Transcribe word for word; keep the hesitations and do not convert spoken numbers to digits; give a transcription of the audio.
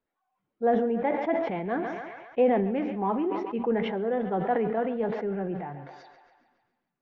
Les unitats txetxenes eren més mòbils i coneixedores del territori i els seus habitants.